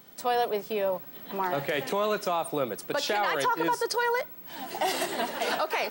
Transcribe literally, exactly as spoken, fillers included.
Toilet with you, Mark. Okay, toilet's off limits, but, but showering is... But can I talk is... about the toilet? Okay,